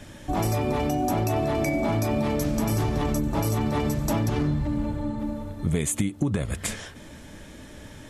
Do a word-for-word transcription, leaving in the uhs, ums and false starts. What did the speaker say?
Vesti u devet.